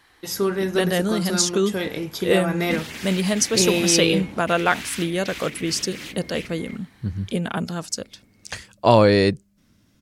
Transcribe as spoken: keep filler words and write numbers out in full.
blandt andet i hans skød. Øhm, men i hans version af sagen var der langt flere, der godt vidste, at der ikke var hjemmel, mm-hmm. end andre har fortalt. Og øh,